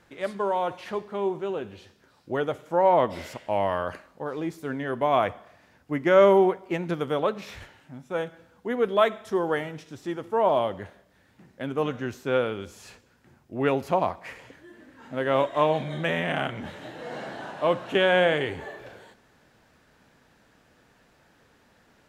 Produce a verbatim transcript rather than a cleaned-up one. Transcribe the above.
Embera Choco Village, where the frogs are, or at least they're nearby. We go into the village and say, we would like to arrange to see the frog. And the villager says, we'll talk. And I go, oh man, okay.